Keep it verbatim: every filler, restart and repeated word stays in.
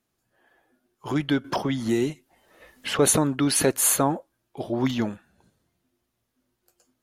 Rue de Pruyé, soixante-douze, sept cents Rouillon